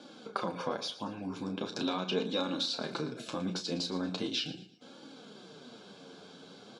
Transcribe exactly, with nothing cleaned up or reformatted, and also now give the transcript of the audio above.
comprised one movement of the larger Janus cycle from extensorientation.